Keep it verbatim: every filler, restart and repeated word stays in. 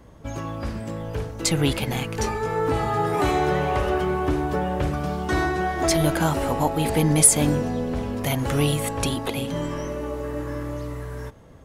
To reconnect. To look up at what we've been missing, then breathe deeply.